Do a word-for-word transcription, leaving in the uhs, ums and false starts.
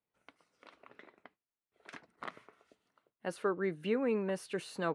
As for reviewing Mister Snow